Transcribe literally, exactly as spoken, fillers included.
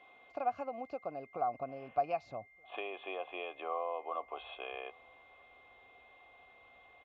Has trabajado mucho con el clown, con el payaso. Sí, sí, así es. Yo, bueno, pues... Eh...